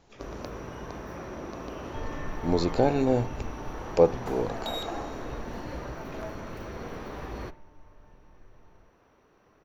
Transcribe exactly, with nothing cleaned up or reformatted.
Музыкальная подборка.